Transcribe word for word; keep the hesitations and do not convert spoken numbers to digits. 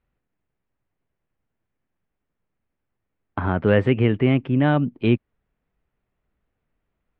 हाँ, तो ऐसे खेलते हैं कि ना, एक